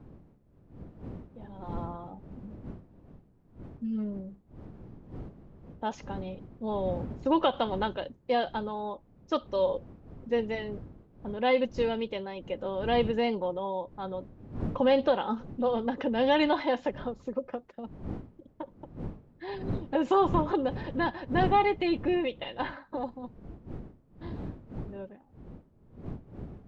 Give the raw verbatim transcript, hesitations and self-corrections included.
いやー、うん。確かに。もう、すごかったもん。なんか、いや、あの、ちょっと、全然、あの、ライブ中は見てないけど、ライブ前後の、あの、コメント欄の、なんか流れの速さがすごかった。そうそう、な、な、流れていくみたいな。